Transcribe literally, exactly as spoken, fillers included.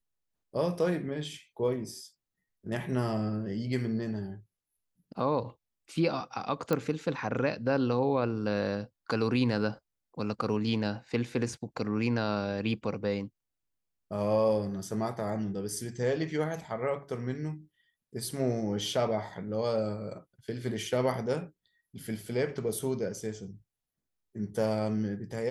اه طيب ماشي كويس ان احنا يجي مننا يعني. اه. في أ- اكتر فلفل حراق ده اللي هو الكالورينا ده، ولا كارولينا، فلفل اسمه كارولينا ريبر باين. اه انا سمعت عنه ده، بس بيتهيألي في واحد حراق اكتر منه، اسمه الشبح، اللي هو فلفل الشبح ده. الفلفلاية بتبقى سودة اساسا. انت م- بيتهيألي